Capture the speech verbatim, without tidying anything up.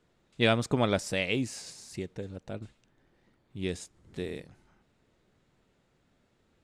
Llegamos como a las seis, siete de la tarde. Y este...